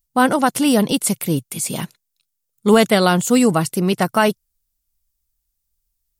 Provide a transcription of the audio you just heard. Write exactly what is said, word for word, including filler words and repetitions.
vaan ovat liian itsekriittisiä. Luetellaan sujuvasti, mitä kaikki